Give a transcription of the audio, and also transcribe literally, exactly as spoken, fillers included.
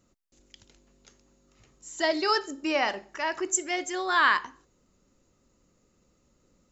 салют сбер как у тебя дела